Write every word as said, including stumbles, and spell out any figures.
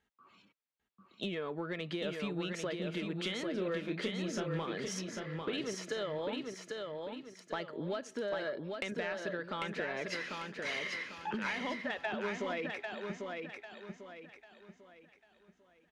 you know, we're gonna get a few weeks like we did with gens, or if it could be some months. But even still, even still, like, what's the ambassador contract? I hope that that was like that was like that was like that was like.